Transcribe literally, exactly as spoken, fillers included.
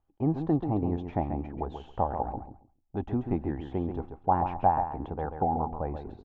Instantaneous change was startling. The two figures seemed to flash back into their former places.